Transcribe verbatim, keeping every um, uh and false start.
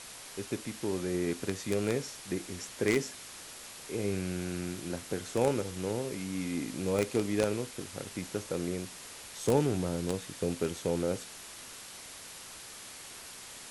este tipo de presiones, de estrés en las personas, ¿no? Y no hay que olvidarnos que los artistas también son humanos y son personas